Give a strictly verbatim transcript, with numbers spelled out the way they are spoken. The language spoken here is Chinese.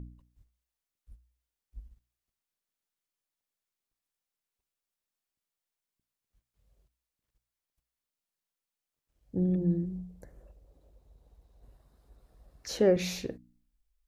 嗯，确实。